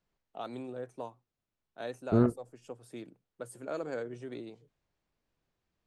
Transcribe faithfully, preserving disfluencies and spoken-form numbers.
آه، مين اللي هيطلع؟ قالت لا، امم. لسه مفيش تفاصيل، بس في الاغلب هيبقى بي جي بي ايه.